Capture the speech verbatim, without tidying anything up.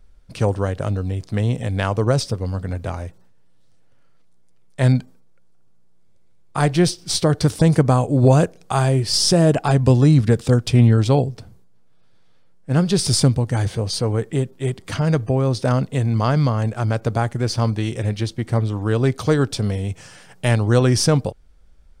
killed right underneath me, and now the rest of them are going to die. And I just start to think about what I said I believed at thirteen years old. And I'm just a simple guy, Phil. So it, it, it kind of boils down in my mind. I'm at the back of this Humvee, and it just becomes really clear to me and really simple.